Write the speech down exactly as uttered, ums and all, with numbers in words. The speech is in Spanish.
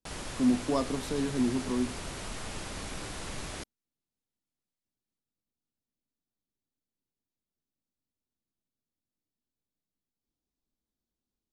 como cuatro sellos del mismo producto.